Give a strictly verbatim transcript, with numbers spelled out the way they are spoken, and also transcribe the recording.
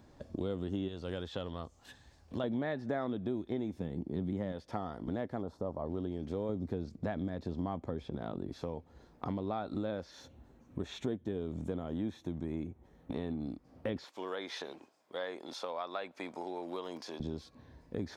Wherever he is, I got to shut him out. Like, Matt's down to do anything if he has time. And that kind of stuff I really enjoy because that matches my personality. So I'm a lot less restrictive than I used to be in exploration, right? And so I like people who are willing to just explore.